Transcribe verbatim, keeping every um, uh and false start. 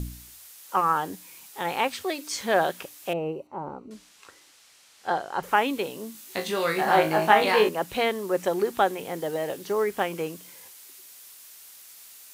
on, and I actually took a um, a, a finding, a jewelry a, finding, a finding, yeah. a pen with a loop on the end of it, a jewelry finding,